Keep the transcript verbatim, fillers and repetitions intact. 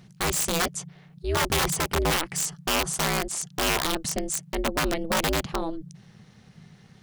I see it. You will be a second Max, all science, all absence, and a woman waiting at home.